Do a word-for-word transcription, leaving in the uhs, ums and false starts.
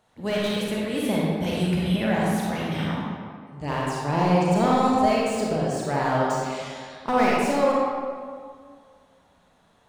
Which is the reason that you can hear us right now. That's right. It's all thanks to Buzzsprout. All right, so